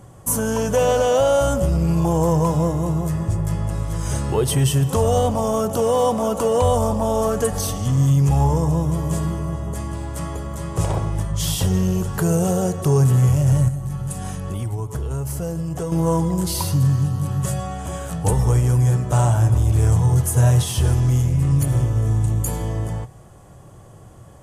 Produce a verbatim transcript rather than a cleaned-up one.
死的冷漠，我却是多么多么多么的寂寞。时隔多年，你我各分东西，我会永远把你留在生命里。